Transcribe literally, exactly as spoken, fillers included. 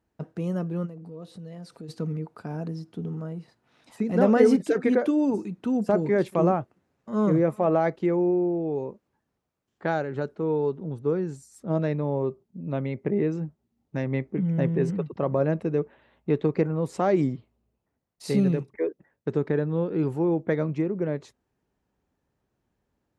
a pena abrir um negócio, né? As coisas estão meio caras e tudo mais. Sim, Ainda não, mais eu, e tu, sabe o que, e tu, e tu, sabe o que eu ia te falar? Ah. Eu ia falar que eu, cara, eu já tô uns dois anos aí no, na minha empresa, na, minha, hum. na empresa que eu tô trabalhando, entendeu? E eu tô querendo sair, Sim. entendeu? Porque eu, eu tô querendo, eu vou pegar um dinheiro grande.